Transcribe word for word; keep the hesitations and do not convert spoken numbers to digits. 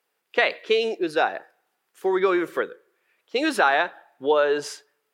Okay, King Uzziah. Before we go even further, King Uzziah was